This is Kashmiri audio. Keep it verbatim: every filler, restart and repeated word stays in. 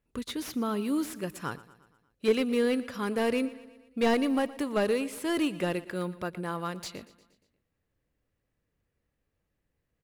بہٕ چھس مایوس گژھان ییٚلہ میٲنۍ خانٛدارنۍ میانہ مدتہٕ ورٲے سٲرٕے گرٕ کٲم پکناوان چھےٚ۔